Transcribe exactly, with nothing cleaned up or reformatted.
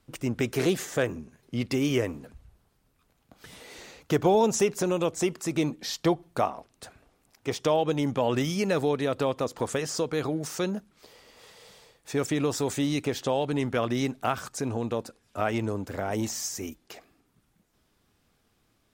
in Begriffen, Ideen. Geboren siebzehnhundertsiebzig in Stuttgart, gestorben in Berlin, er wurde ja dort als Professor berufen für Philosophie, gestorben in Berlin achtzehnhunderteinunddreißig.